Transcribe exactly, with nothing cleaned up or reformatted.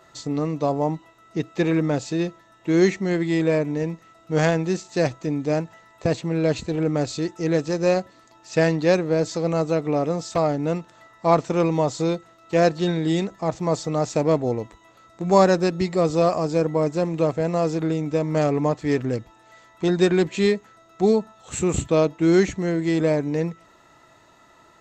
davam etdirilməsi, döyüş mövqelərinin mühəndis cəhdindən təkmilləşdirilməsi, eləcə də səngər və sığınacaqların sayının artırılması gərginliyin artmasına səbəb olub. Bu barədə Biqaza Azərbaycan Müdafiə Nazirliyində məlumat verilib. Bildirilib ki, bu xüsusda döyüş mövqelərinin